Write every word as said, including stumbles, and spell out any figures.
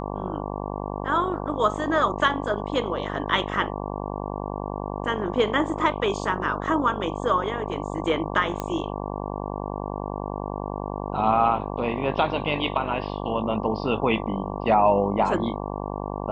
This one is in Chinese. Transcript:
嗯，然后如果是那种战争片，我也很爱看战争片，但是太悲伤了，我看完每次哦要有点时间代谢。啊，对，因为战争片一般来说呢都是会比较压抑。